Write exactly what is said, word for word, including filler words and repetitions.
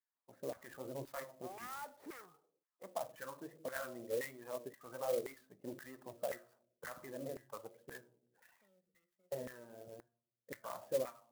ou sei lá, queres fazer um site para ti. Epá, já não tens que pagar a ninguém, já não tens que fazer nada disso, aquilo cria-te um site rapidamente, estás a perceber? É, epá, sei lá,